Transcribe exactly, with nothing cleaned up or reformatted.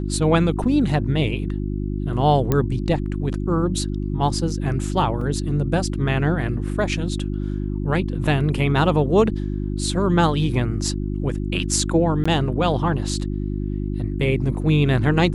So when the queen had made, and all were bedecked with herbs, mosses, and flowers in the best manner and freshest, right then came out of a wood Sir Maleagans, with eight score men well harnessed, and bade the queen and her knights